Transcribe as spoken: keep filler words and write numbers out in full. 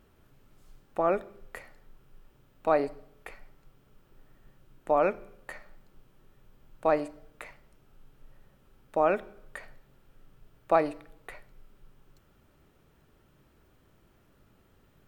palk, paik, palk, paik, palk, paik.